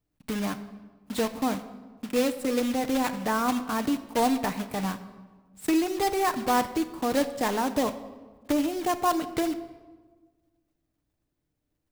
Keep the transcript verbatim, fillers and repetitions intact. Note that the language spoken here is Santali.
ᱛᱤᱧᱟ ᱡᱚᱠᱷᱚᱱ ᱜᱮᱥ ᱥᱤᱞᱤᱱᱰᱟᱨ ᱨᱮᱭᱟᱜ ᱫᱟᱢ ᱟᱹᱰᱤ ᱠᱚᱢ ᱛᱟᱦᱮᱸ ᱠᱟᱱᱟ᱾ ᱥᱤᱞᱤᱱᱰᱟᱨ ᱨᱮᱭᱟᱜ ᱵᱟᱹᱲᱛᱤ ᱠᱷᱚᱨᱚᱪ ᱪᱟᱞᱟᱣ ᱫᱚ ᱛᱮᱦᱮᱧ ᱜᱟᱯᱟ ᱢᱤᱫᱴᱮᱱ